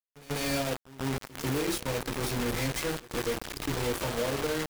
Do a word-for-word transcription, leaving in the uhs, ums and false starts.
And they uh, released when I think it was in New Hampshire, with a people from Waterbury.